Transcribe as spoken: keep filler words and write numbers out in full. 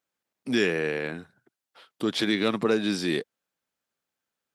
É, tô te ligando para dizer,